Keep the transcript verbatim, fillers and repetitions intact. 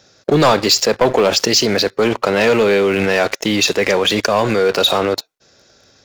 Kunagiste pagulaste esimese põlvkonna elujõuline ja aktiivse tegevuse iga on mööda saanud.